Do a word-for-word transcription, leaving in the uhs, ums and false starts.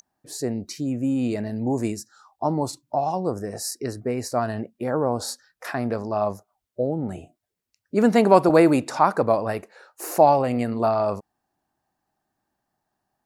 In T V and in movies, almost all of this is based on an eros kind of love only. Even think about the way we talk about like falling in love.